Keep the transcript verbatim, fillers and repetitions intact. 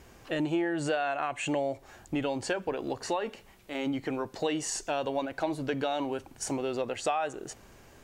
And here's uh, an optional needle and tip, what it looks like, and you can replace uh, the one that comes with the gun with some of those other sizes.